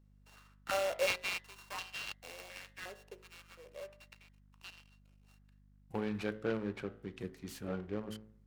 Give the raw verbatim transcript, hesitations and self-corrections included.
Oyuncakların da çok büyük etkisi var, biliyor musun?